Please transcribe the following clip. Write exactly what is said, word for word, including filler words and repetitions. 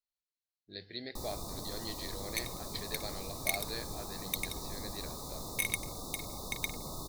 Le prime quattro di ogni girone accedevano alla fase ad eliminazione diretta.